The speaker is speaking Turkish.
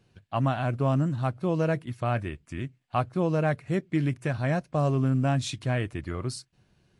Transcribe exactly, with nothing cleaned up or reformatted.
Ama Erdoğan'ın haklı olarak ifade ettiği, haklı olarak hep birlikte hayat pahalılığından şikayet ediyoruz,